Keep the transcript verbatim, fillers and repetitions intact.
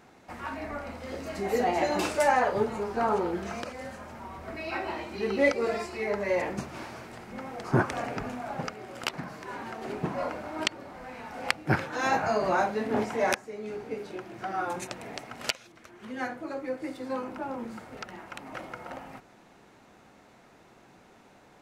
Too sad. The two side ones are gone. The big one is still there. Uh-oh, I was just going to say I sent you a picture. Um, you know how to pull up your pictures on the phone?